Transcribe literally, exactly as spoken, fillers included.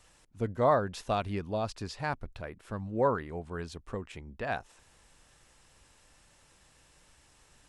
The guards thought he had lost his appetite from worry over his approaching death.